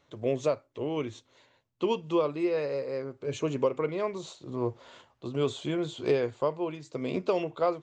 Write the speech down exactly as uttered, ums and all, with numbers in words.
bons atores, tudo ali é, é- é show de bola. Pra mim é um dos, do- dos meus filmes é, favoritos também. Então, no caso.